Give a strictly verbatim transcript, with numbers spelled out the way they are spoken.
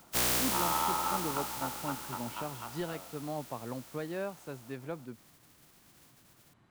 Oui, l'inscription de votre enfant est prise en charge directement par l'employeur, ça se développe de